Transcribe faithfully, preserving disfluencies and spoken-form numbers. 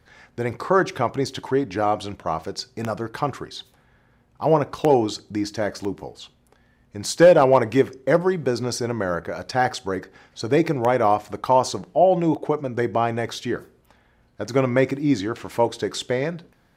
that encourage companies to create jobs and profits in other countries. I want to close these tax loopholes. Instead, I want to give every business in America a tax break so they can write off the cost of all new equipment they buy next year. That's going to make it easier for folks to expand